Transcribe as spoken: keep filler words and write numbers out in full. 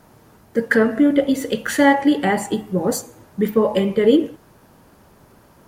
The computer is exactly as it was before entering.